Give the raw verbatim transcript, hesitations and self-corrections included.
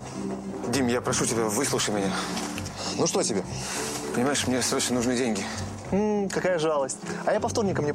Дим, я прошу тебя, выслушай меня. Ну что тебе? Понимаешь, мне срочно нужны деньги. М-м, какая жалость. А я по вторникам не